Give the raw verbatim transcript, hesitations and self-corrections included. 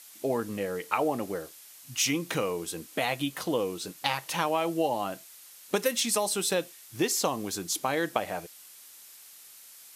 ordinary. I want to wear Jinkos and baggy clothes and act how I want. But then she's also said this song was inspired by having